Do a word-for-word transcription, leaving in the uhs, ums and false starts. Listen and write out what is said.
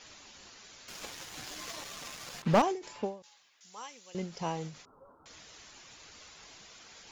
Violet four, My Valentine.